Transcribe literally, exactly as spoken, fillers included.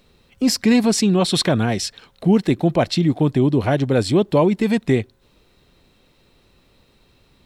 Inscreva-se em nossos canais, curta e compartilhe o conteúdo Rádio Brasil Atual e T V T.